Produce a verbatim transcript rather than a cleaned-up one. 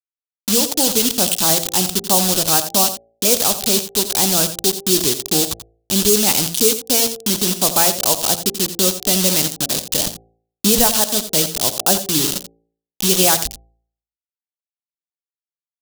Joko Winterscheid, ein T V-Moderator, lädt auf Facebook ein neues Profilbild hoch, in dem er ein Schild hält mit dem Verweis auf Artikel vierzehn der Menschenrechte. Jeder hat das Recht auf Asyl. Die Reaktion